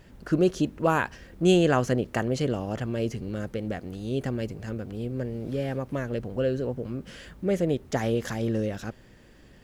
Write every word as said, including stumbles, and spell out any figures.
คือไม่คิดว่านี่เราสนิทกันไม่ใช่หรอทำไมถึงมาเป็นแบบนี้ทำไมถึงทำแบบนี้มันแย่มากๆเลยผมก็เลยรู้สึกว่าผมไม่สนิทใจใครเลยอะครับ